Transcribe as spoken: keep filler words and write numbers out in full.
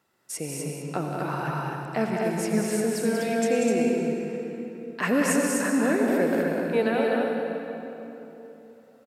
See, oh God, everything's here since we were eighteen. I was, I'm learning for them, you know?